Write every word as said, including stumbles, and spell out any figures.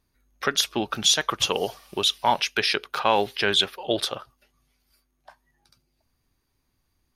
Principal consecrator was Archbishop Karl Joseph Alter.